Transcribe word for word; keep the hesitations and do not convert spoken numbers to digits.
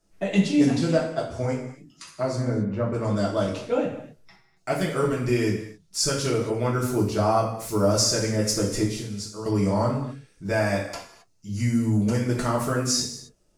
And, Jesus, and to that, that point, I was going to jump in on that. Like, go ahead. I think Urban did such a, a wonderful job for us setting expectations early on that you win the conference